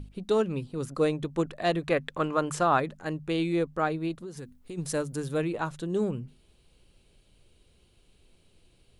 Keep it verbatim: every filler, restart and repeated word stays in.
He told me he was going to put Educate on one side and pay you a private visit himself this very afternoon.